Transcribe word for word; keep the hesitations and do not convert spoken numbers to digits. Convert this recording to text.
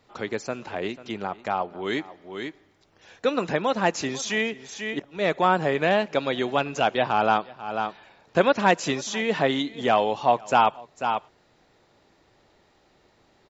佢嘅身體建立教會。咁同提摩太前書有咩關係呢？咁我要溫習一下啦。提摩太前書係由學習